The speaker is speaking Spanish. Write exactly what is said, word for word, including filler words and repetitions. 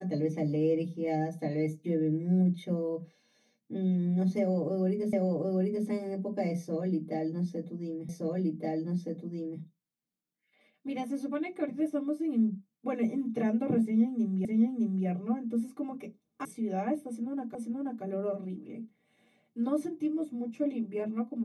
tal vez alergias, tal vez llueve mucho, mm, no sé, o, o ahorita, o, o ahorita están en época de sol y tal, no sé, tú dime, sol y tal, no sé, tú dime. Mira, se supone que ahorita estamos en, in- bueno, entrando recién en invierno, en invierno, entonces como que la ciudad está haciendo una, haciendo una calor horrible. No sentimos mucho el invierno